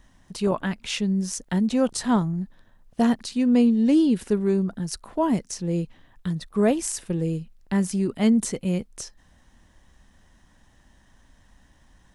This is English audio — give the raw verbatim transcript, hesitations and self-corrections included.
your actions and your tongue, that you may leave the room as quietly and gracefully as you enter it.